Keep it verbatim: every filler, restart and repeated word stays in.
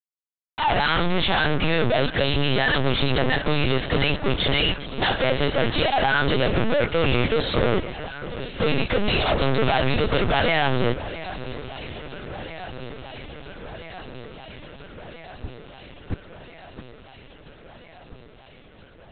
आराम से शांति में बैठ, कहीं नहीं जाना, कुछ नहीं करना, कोई रिस्क नहीं, कुछ नहीं, ना पैसे खर्चे, आराम से घर पे बैठो, लेटो, सो, कोई दिक्कत नहीं। और तुमसे बात भी तो कर पा रहे आराम से।